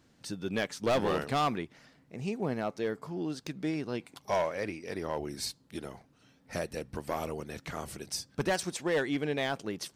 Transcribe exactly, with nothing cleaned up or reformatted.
to the next level right. of comedy. And he went out there cool as could be. Like, oh, Eddie, Eddie always, you know, had that bravado and that confidence. But that's what's rare, even in athletes.